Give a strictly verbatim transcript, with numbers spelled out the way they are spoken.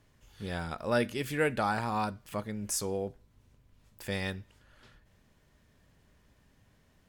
Yeah, like if you're a diehard fucking Saw fan,